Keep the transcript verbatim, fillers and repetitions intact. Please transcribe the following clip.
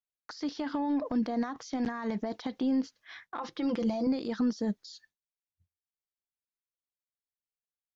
Flugsicherung und der Nationale Wetterdienst auf dem Gelände ihren Sitz.